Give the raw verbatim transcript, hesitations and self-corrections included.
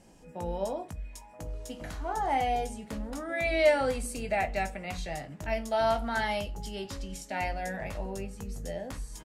bold because you can really see that definition. I love my G H D styler. I always use this.